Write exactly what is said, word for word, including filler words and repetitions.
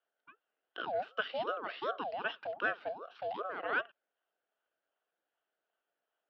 المستخدمة الوحيدة اللي راح تضيفها في الإمارات